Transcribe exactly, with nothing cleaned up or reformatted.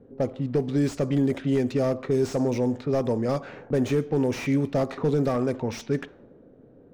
taki dobry, stabilny klient jak samorząd Radomia będzie ponosił tak horrendalne koszty,